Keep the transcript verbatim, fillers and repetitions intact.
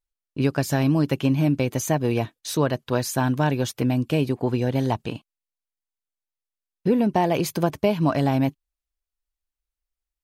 joka sai muitakin hempeitä sävyjä suodattuessaan varjostimen keijukuvioiden läpi. Hyllyn päällä istuvat pehmoeläimet